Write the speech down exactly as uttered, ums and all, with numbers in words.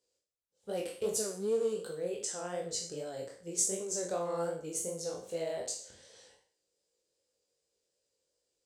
like, it's a really great time to be like, these things are gone, these things don't fit.